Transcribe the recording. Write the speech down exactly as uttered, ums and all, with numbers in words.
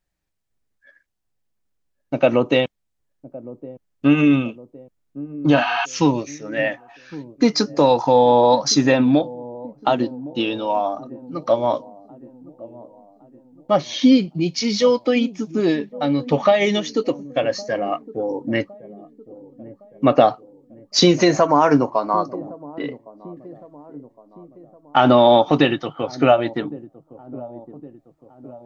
なんか露店、うん。いやー、そうですよね。で、ちょっと、こう、自然もあるっていうのは、なんかまあ、まあ、非日常と言いつつ、あの、都会の人とかからしたら、こう、め、また、新鮮さもあるのかなと思って、あの、ホテルとかを比べても。